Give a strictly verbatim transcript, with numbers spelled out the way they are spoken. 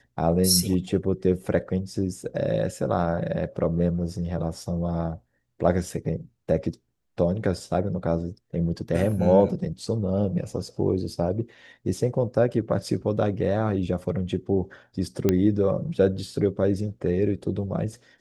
Além Sim. de, tipo, ter frequentes, é, sei lá, é, problemas em relação a placas tec- tectônicas, sabe? No caso, tem muito terremoto, Uhum. tem tsunami, essas coisas, sabe? E sem contar que participou da guerra e já foram, tipo, destruídos, já destruiu o país inteiro e tudo mais.